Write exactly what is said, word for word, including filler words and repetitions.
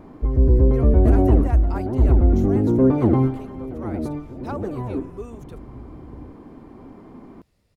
You know, and I think that idea, transferring into the kingdom of Christ, how many of you moved to